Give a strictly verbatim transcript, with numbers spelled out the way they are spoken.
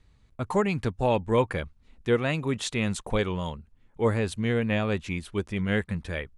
According to Paul Broca, their language stands quite alone, or has mere analogies with the American type.